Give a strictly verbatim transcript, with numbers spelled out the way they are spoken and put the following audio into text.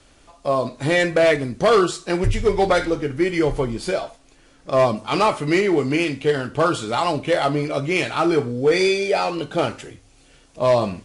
um, handbag and purse, and which you can go back and look at the video for yourself. Um, I'm not familiar with men carrying purses. I don't care. I mean, again, I live way out in the country. Um,